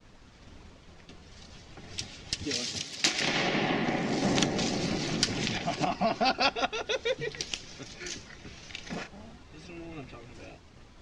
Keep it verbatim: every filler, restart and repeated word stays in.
This is the one I'm talking about.